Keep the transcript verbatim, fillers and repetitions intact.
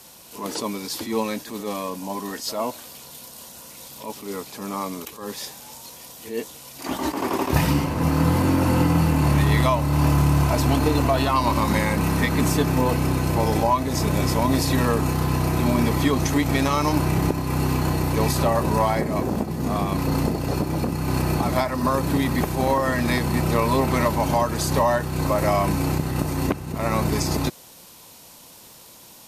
Run some of this fuel into the motor itself. Hopefully it'll turn on the first hit. There you go. That's one thing about Yamaha, man. They can sit for, for the longest, and as long as you're doing the fuel treatment on them, they'll start right up. Um, I've had a Mercury before, and they've, they're a little bit of a harder start, but um, I don't know, this